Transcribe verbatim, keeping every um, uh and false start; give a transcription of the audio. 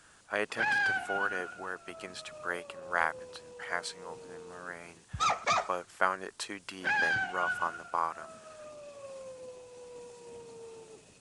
I attempted to ford it where it begins to break in rapids and passing over the moraine, but found it too deep and rough on the bottom.